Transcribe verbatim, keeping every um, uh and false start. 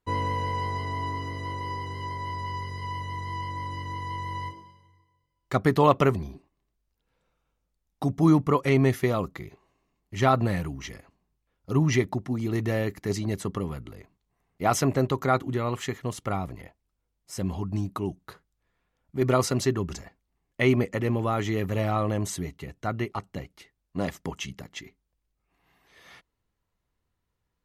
Kapitola první. Kupuju pro Amy fialky. Žádné růže. Růže kupují lidé, kteří něco provedli. Já jsem tentokrát udělal všechno správně. Jsem hodný kluk. Vybral jsem si dobře. Amy Edemová žije v reálném světě, tady a teď, ne v počítači.